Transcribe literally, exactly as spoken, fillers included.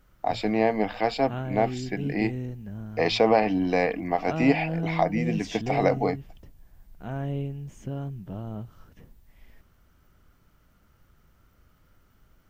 عشان يعمل خشب نفس الايه، آه، حبيبنا شبه ال- المفاتيح الحديد اللي alles بتفتح الابواب. schläft einsam wach.